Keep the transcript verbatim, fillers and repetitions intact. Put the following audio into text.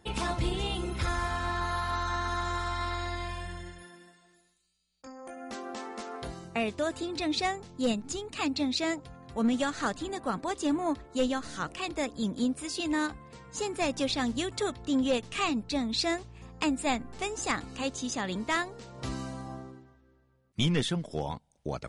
调平台。耳朵听正声，眼睛看正声。我们有好听的广播节目，也有好看的影音资讯呢。现在就上 YouTube 订阅看正声，按赞分享，开启小铃铛。您的生活，我的